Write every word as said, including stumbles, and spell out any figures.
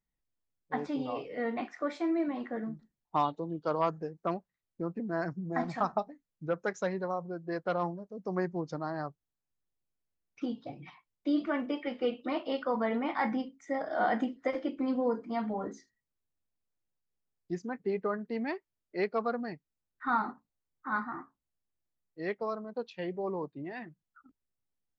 अच्छा, बिल्कुल हाँ। ये नेक्स्ट क्वेश्चन भी मैं ही करूँ? हाँ तुम ही करवा देता हूँ, क्योंकि मैं मैं अच्छा, ना जब तक सही जवाब दे, देता रहूंगा तो तुम्हें ही पूछना है अब। ठीक है। टी ट्वेंटी क्रिकेट में एक ओवर में अधिक से- अधिकतर कितनी वो होती हैं बॉल्स? इसमें टी ट्वेंटी में एक ओवर में, हाँ हाँ हाँ। एक ओवर में तो छह ही बॉल होती हैं।